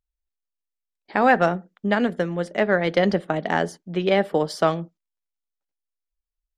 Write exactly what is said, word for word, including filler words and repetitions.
However, none of them was ever identified as "The Air Force Song".